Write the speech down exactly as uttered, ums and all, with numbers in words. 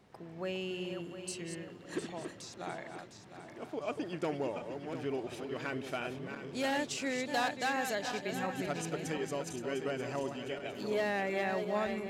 way too hot. Like, I, thought, I think you've done well. I wonder your little your hand fan. Yeah, true. That that has actually been helping. You've had spectators asking where, where the hell do you get that from? Yeah, yeah. One